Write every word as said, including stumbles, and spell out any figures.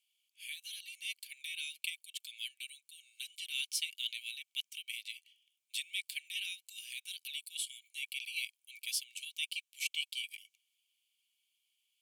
हैदर अली ने खंडेराव के कुछ कमांडरों को नंजराज से आने वाले पत्र भेजे, जिनमें खंडेराव को हैदर अली को सौंपने के लिए उनके समझौते की पुष्टि की गई।